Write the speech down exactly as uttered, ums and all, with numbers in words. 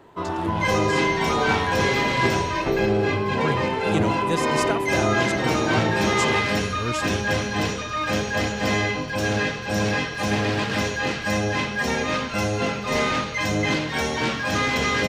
Or, you know, this the stuff that was going on at Stanford University.